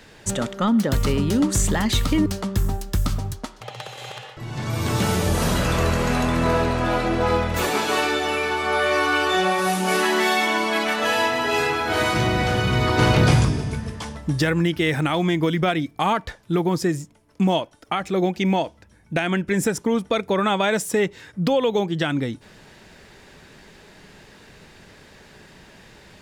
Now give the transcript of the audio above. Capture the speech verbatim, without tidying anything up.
dot com dot a u slash Hindi Germany के हनाऊ में गोलीबारी, आठ लोगों से मौत आठ लोगों की मौत। डायमंड प्रिंसेस क्रूज पर कोरोना वायरस से दो लोगों की जान गई।